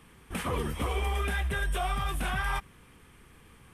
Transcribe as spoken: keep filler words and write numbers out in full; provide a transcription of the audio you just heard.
Who let the dogs out?